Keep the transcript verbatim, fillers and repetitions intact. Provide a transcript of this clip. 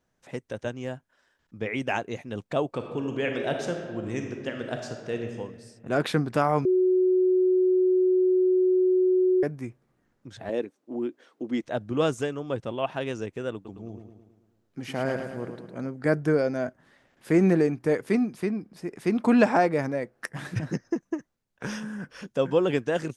في حتة تانية بعيد عن احنا، الكوكب كله بيعمل اكشن والهند بتعمل اكشن تاني خالص. الاكشن بتاعهم جدي مش عارف و... وبيتقبلوها ازاي ان هم يطلعوا حاجة زي كده للجمهور. مش عارف برضه انا بجد انا فين الانتاج، فين فين فين كل حاجة هناك. طب بقول لك انت اخر